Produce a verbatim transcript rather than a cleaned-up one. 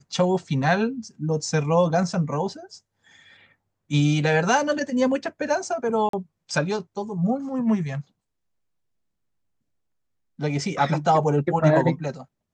show final lo cerró Guns N' Roses. Y la verdad no le tenía mucha esperanza, pero salió todo muy, muy, muy bien. Lo que sí, aplastado por el público completo.